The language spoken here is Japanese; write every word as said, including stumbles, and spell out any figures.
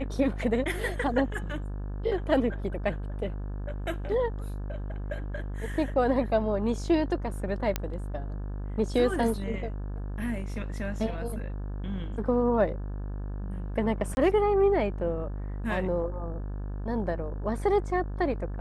記憶で話すタヌキとか言ってて結構なんかもうに周とかするタイプですか？に周そうでさんす周とか。ね。はい、し、しますします。うすん。ごい。なんかなんかそれぐらい見ないと、あはい。の、なんだろう、忘れちゃったりとか